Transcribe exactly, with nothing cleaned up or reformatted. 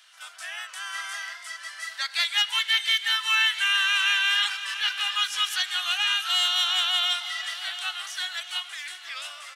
De aquella muñequita buena, ya como su señor dorado, el balón se le convirtió.